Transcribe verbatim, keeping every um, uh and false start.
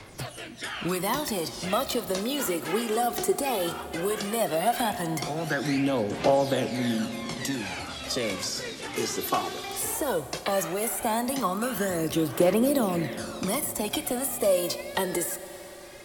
Without it, much of the music we love today would never have happened. All that we know, all that we do, James is the father. So, as we're standing on the verge of getting it on, let's take it to the stage and discuss.